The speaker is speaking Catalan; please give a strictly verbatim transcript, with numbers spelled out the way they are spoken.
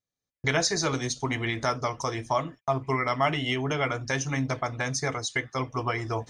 Gràcies a la disponibilitat del codi font, el programari lliure garanteix una independència respecte al proveïdor.